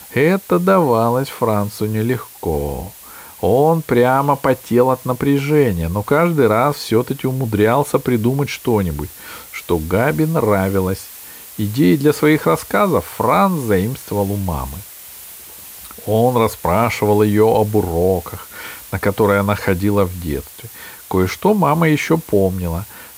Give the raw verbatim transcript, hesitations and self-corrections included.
Это давалось Францу нелегко. Он прямо потел от напряжения, но каждый раз все-таки умудрялся придумать что-нибудь, что Габи нравилось. Идеи для своих рассказов Франц заимствовал у мамы. Он расспрашивал ее об уроках, на которые она ходила в детстве. Кое-что мама еще помнила.